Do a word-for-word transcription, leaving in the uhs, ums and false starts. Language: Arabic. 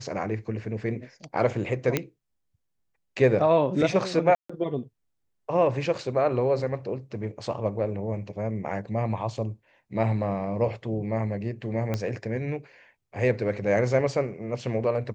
اسال عليه في كل فين وفين، عارف الحته دي كده. اه في لا شخص انا بقى بحب برضه. اه في شخص بقى اللي هو زي ما انت قلت بيبقى صاحبك بقى، اللي هو انت فاهم معاك مهما حصل، مهما رحت ومهما جيت ومهما زعلت منه، هي بتبقى كده. يعني زي مثلا نفس الموضوع اللي انت